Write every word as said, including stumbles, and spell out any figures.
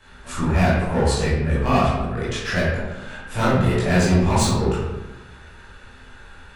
who had of course taken no part in the great trek, found it as impossible